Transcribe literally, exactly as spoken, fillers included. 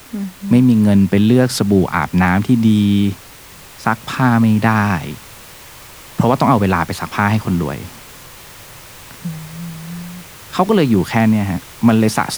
ไม่มีเงินไปเลือกสบู่อาบน้ำที่ดีซักผ้าไม่ได้เพราะว่าต้องเอาเวลาไปซักผ้าให้คนรวยเขาก็เลยอยู่แค่นี้ฮะมันเลยสะ